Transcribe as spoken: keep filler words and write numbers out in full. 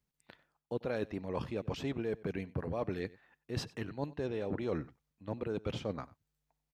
Otra etimología posible, pero improbable, es el monte de Auriol, nombre de persona.